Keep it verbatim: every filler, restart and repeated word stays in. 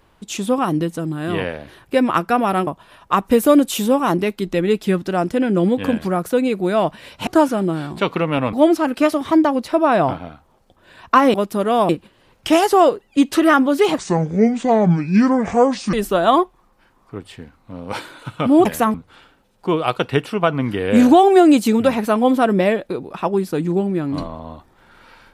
취소가 안 됐잖아요. 예. 그러니까 아까 말한 거 앞에서는 취소가 안 됐기 때문에 기업들한테는 너무 큰 예. 불확성이고요. 해타잖아요. 자 그러면은 검사를 계속 한다고 쳐봐요. 아하. 아예 것처럼 계속 이틀에 한 번씩 핵상 검사하면 일을 할 수 있어요. 그렇지. 어. 뭐 핵상 그 아까 대출 받는 게 육억 명이 지금도 음. 핵상 검사를 매일 하고 있어요. 육억 명이. 어.